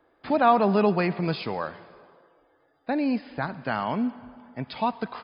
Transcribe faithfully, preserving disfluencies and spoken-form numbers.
put out a little way from the shore. Then he sat down and taught the